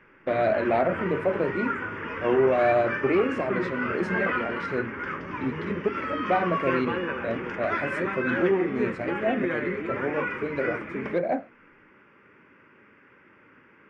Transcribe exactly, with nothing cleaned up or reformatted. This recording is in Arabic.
فاللي اعرفه ان الفتره دي هو بريز علشان اسمه علشان يجيب بيكهام باع ماكاليلي، فاهم؟ فحسيت فبيقولوا ان ساعتها ماكاليلي كان هو الديفندر الوحيد في الفرقه